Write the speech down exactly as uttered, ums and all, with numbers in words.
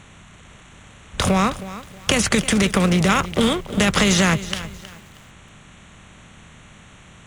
trois. Qu'est-ce que tous les candidats ont d'après Jacques?